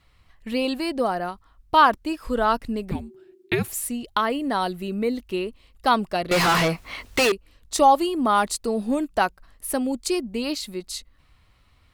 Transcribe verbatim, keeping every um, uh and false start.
railway ਦੁਆਰਾ ਭਾਰਤੀ ਖ਼ੁਰਾਕ ਨਿਗਮ ਐੱਫ਼ ਸੀ ਆਈ ਨਾਲ ਵੀ ਮਿਲ ਕੇ ਕੰਮ ਕਰ ਰਿਹਾ ਹੈ ਤੇ ਚੌਵੀ ਮਾਰਚ ਤੋਂ ਹੁਣ ਤੱਕ ਸਮੁੱਚੇ ਦੇਸ਼ ਵਿੱਚ